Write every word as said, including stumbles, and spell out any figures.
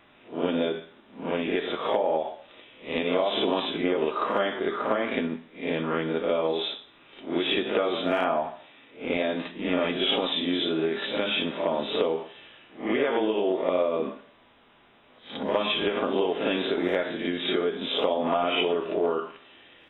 when the when he gets a call, and he also wants to be able to crank the crank and, and ring the bells, which it does now, and you know he just wants to use it as an extension phone. So we have a little uh, a bunch of different little things that we have to do to it, install a modular port,